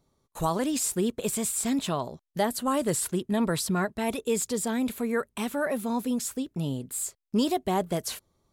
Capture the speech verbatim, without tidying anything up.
Quality sleep is essential. That's why the Sleep Number Smart Bed is designed for your ever-evolving sleep needs. Need a bed that's